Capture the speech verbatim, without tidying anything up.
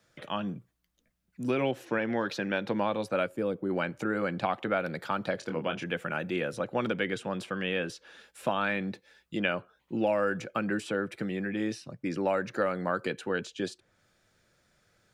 on little frameworks and mental models that I feel like we went through and talked about in the context of a bunch of different ideas. Like one of the biggest ones for me is find, you know, large underserved communities, like these large growing markets where it's just